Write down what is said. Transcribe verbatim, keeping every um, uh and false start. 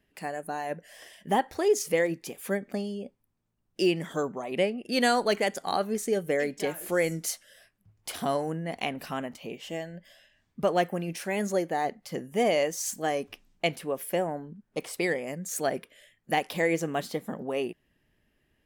kind of vibe. That plays very differently in her writing, you know? Like, that's obviously a very different tone and connotation. But, like, when you translate that to this, like, and to a film experience, like, that carries a much different weight.